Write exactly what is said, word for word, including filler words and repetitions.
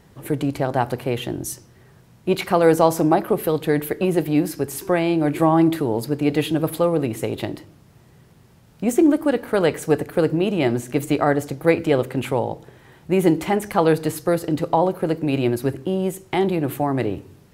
for detailed applications. Each color is also microfiltered for ease of use with spraying or drawing tools with the addition of a flow release agent. Using liquid acrylics with acrylic mediums gives the artist a great deal of control. These intense colors disperse into all acrylic mediums with ease and uniformity.